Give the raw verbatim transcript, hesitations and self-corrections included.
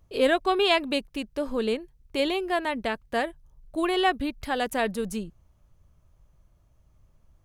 এরকমই এক ব্যক্তিত্ব হলেন তেলেঙ্গানার ডাক্তার কুরেলা ভিটঠালাচার্য জি।